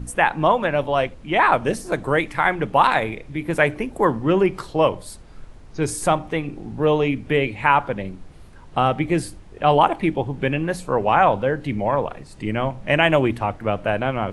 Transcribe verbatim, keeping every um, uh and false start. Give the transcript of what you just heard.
it's that moment of like, yeah, this is a great time to buy, because I think we're really close to something really big happening. Uh, because a lot of people who've been in this for a while, they're demoralized, you know? And I know we talked about that, and I'm not